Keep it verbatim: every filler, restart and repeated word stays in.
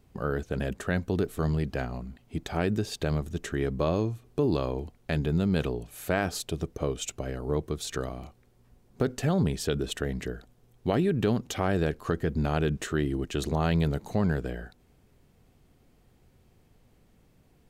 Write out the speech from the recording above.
earth and had trampled it firmly down, he tied the stem of the tree above, below, and in the middle, fast to the post by a rope of straw. "But tell me," said the stranger, "why you don't tie that crooked knotted tree which is lying in the corner there?"